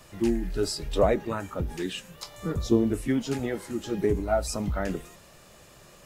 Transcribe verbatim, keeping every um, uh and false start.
do this dry plant cultivation. Mm. So in the future, near future, they will have some kind of